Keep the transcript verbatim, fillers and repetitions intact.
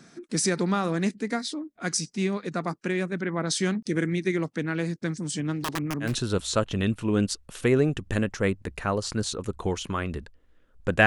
que se ha tomado en este caso, ha existido etapas previas de preparación que permite que los penales estén funcionando con normalidad. Chances of such an influence failing to penetrate the callousness of the coarse-minded.